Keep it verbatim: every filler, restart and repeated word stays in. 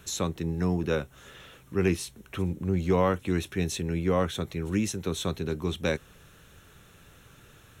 something new that relates to New York, your experience in New York, something recent or something that goes back?